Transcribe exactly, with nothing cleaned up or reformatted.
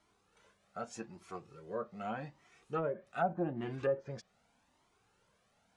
That's it in front of the work now. Now, I've got an indexing